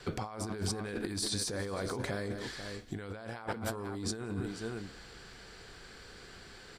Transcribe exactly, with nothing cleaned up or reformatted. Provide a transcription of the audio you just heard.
the positives in it is to say, like, okay, you know, that happened for a reason, and